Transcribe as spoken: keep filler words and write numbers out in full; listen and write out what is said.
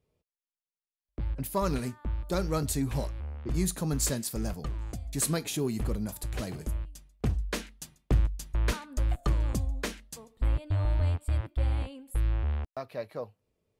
And finally, don't run too hot, but use common sense for level. Just make sure you've got enough to play with. Okay, cool.